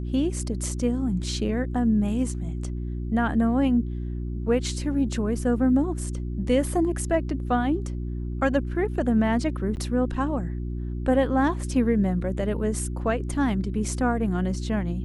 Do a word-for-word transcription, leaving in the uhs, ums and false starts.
He stood still in sheer amazement, not knowing which to rejoice over most, this unexpected find, or the proof of the magic root's real power. But at last he remembered that it was quite time to be starting on his journey.